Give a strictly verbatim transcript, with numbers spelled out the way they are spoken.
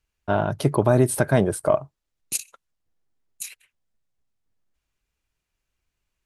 あー、結構倍率高いんですか？